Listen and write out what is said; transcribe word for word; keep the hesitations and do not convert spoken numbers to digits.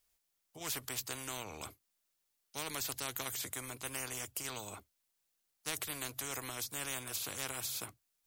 kuusi pilkku nolla. kolmesataakaksikymmentäneljä kiloa. Tekninen tyrmäys neljännessä erässä.